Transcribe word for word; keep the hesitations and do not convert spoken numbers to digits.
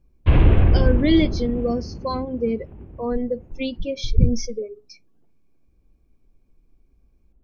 A religion was founded on the freakish incident.